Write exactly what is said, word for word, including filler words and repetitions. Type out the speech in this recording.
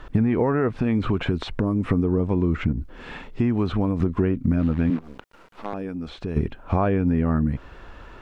In the order of things which had sprung from the Revolution, he was one of the great men of England, high in the state, high in the army.